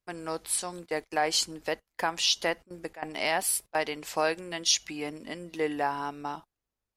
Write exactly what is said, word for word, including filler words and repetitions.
Benutzung der gleichen Wettkampfstätten begann erst bei den folgenden Spielen in Lillehammer.